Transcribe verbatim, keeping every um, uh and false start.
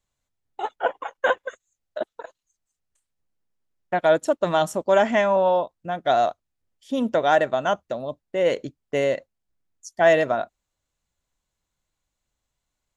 だからちょっとまあそこら辺をなんかヒントがあればなって思って行って使えれば